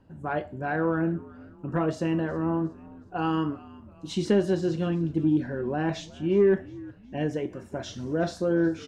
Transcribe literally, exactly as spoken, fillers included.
Viren. I'm probably saying that wrong. Um, she says this is going to be her last year as a professional wrestler.